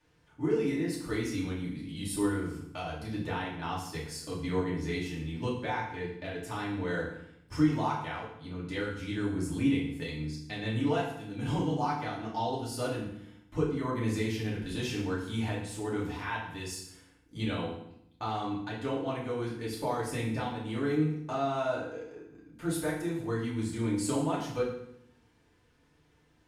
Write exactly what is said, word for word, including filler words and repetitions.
Really, it is crazy when you you sort of uh, do the diagnostics of the organization. You look back at, at a time where pre-lockout, you know, Derek Jeter was leading things, and then he left in the middle of the lockout, and all of a sudden put the organization in a position where he had sort of had this, you know, um, I don't want to go as, as far as saying domineering uh, perspective, where he was doing so much, but